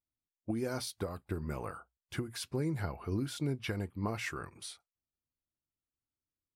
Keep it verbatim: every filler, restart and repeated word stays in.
We asked Doctor Miller to explain how hallucinogenic mushrooms